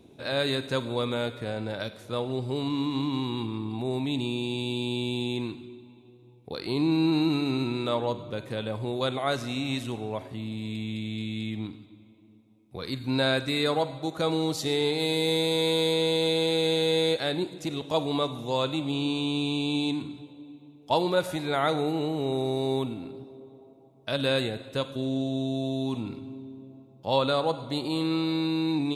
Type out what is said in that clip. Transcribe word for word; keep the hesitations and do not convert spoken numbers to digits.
آية وما كان أكثرهم مؤمنين وإن ربك لهو العزيز الرحيم وإذ نادي ربك موسى أن ائت القوم الظالمين قوم فرعون ألا يتقون قال رب إني